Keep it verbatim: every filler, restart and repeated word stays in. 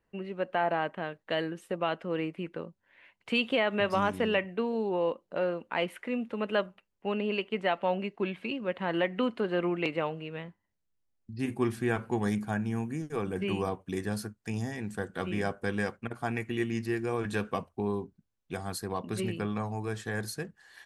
मुझे बता रहा था, कल उससे बात हो रही थी तो। ठीक है, अब मैं वहां से जी। लड्डू, अ, आइसक्रीम तो मतलब वो नहीं लेके जा पाऊंगी, कुल्फी, बट हाँ लड्डू तो जरूर ले जाऊंगी मैं। जी, कुल्फी आपको वहीं खानी होगी और लड्डू जी। आप ले जा सकती हैं। इनफैक्ट अभी जी। आप पहले अपना खाने के लिए लीजिएगा, और जब आपको यहाँ से वापस जी। निकलना होगा शहर से,